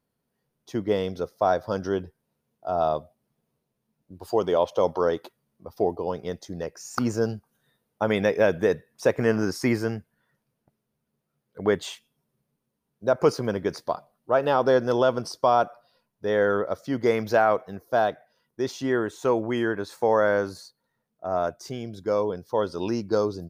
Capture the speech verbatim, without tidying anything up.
two games of five hundred uh, before the All-Star break, before going into next season. I mean, uh, the second end of the season, which that puts them in a good spot. Right now, they're in the eleventh spot. They're a few games out. In fact, this year is so weird as far as uh, teams go and as far as the league goes in